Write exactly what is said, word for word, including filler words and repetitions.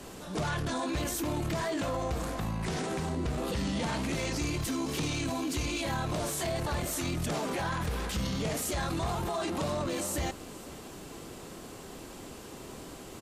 Guardo mesmo calor e acredito que um dia você vai se tocar que esse amor foi bom e certo.